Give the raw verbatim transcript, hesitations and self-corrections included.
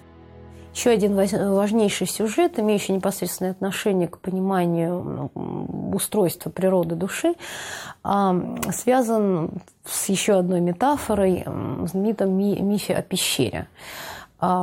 Еще один важнейший сюжет, имеющий непосредственное отношение к пониманию устройства природы души, связан с еще одной метафорой, знаменитом мифе о пещере.